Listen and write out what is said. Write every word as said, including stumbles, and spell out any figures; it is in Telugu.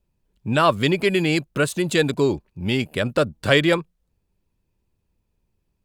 నా వినికిడిని ప్రశ్నించేందుకు మీకెంత ధైర్యం?